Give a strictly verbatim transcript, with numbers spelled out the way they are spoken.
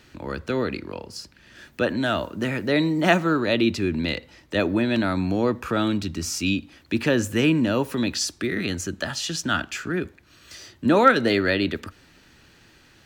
or authority roles. But no, they're they're never ready to admit that women are more prone to deceit because they know from experience that that's just not true. Nor are they ready to